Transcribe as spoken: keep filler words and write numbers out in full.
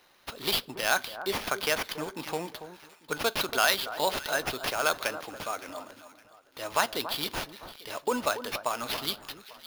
Lichtenberg ist Verkehrsknotenpunkt und wird zugleich oft als sozialer Brennpunkt wahrgenommen. Der Weitling-Kiez, der unweit des Bahnhofs liegt,